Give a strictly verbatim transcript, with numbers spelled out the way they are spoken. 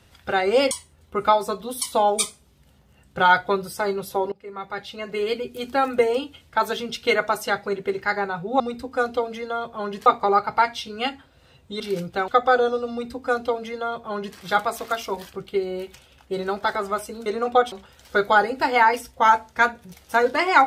pra ele, por causa do sol. Pra quando sair no sol não queimar a patinha dele. E também, caso a gente queira passear com ele pra ele cagar na rua, muito canto onde, não, onde coloca a patinha. E então, fica parando no muito canto onde, não, onde já passou o cachorro, porque ele não tá com as vacinas, ele não pode. Foi quarenta reais, quatro, cada, saiu dez reais.